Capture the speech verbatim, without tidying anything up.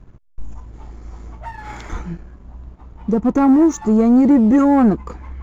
Да потому что я не ребенок.